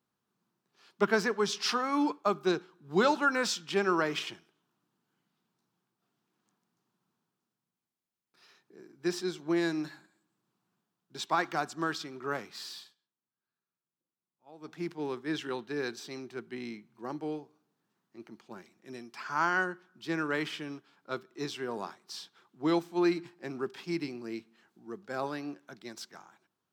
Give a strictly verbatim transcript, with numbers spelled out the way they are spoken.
Because it was true of the wilderness generation. This is when, despite God's mercy and grace, all the people of Israel did seem to be grumble and complain. An entire generation of Israelites willfully and repeatedly rebelling against God.